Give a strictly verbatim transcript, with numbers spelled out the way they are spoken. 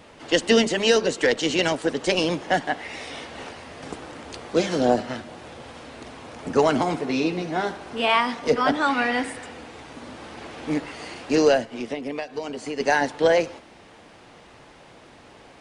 Just doing some yoga stretches, you know, for the team. Well, uh, going home for the evening, huh? Yeah, yeah. Going home, Ernest. You, uh, you thinking about going to see the guys play?